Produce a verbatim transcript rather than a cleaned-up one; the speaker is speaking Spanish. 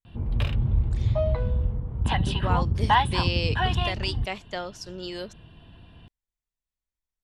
Wow, desde Costa Rica a Estados Unidos.